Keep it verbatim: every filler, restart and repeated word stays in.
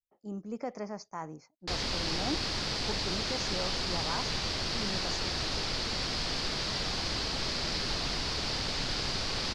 implica tres estadis: descobriment, optimització i abast, limitació.